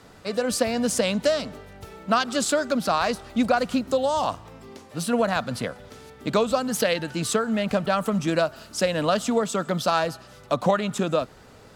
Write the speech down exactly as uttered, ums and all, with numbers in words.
that are saying the same thing. Not just circumcised, you've got to keep the law. Listen to what happens here. It goes on to say that these certain men come down from Judah, saying, unless you are circumcised according to the